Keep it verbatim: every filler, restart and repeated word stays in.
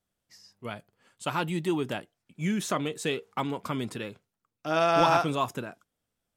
Right. So how do you deal with that? You submit, say, I'm not coming today. Uh, what happens after that?